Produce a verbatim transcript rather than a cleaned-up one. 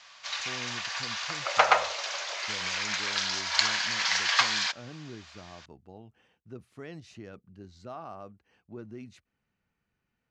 toying with the compulsion. When anger and resentment became unresolvable, the friendship dissolved with each